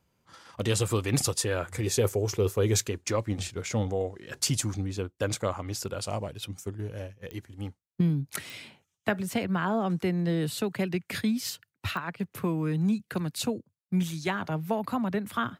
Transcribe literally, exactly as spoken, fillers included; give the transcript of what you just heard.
Og det har så fået Venstre til at kritisere forslaget for ikke at skabe job i en situation, hvor ja, ti tusindvis af danskere har mistet deres arbejde som følge af, af epidemien. Mm. Der blev talt meget om den øh, såkaldte krigspakke på øh, ni komma to milliarder. Hvor kommer den fra?